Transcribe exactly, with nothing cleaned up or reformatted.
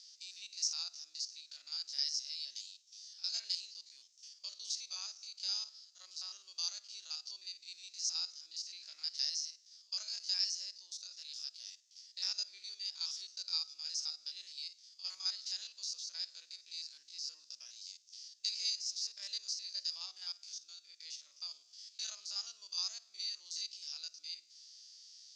बीवी के साथ हम बिस्तरी करना जायज़ है या नहीं, अगर नहीं तो क्यों? और दूसरी बात कि क्या रमज़ानुल मुबारक की रातों में बीवी के साथ हम बिस्तरी करना जायज़ है, और अगर जायज़ है तो उसका तरीक़ा क्या है? लिहाजा वीडियो में आखिर तक आप हमारे साथ बने रहिए और हमारे चैनल को सब्सक्राइब करके प्लीज़ घंटी ज़रूर दबा लीजिए। देखें, सबसे पहले मसले का जवाब मैं आपकी खिदमत में पेश करता हूँ कि रमज़ानुल मुबारक में रोज़े की हालत में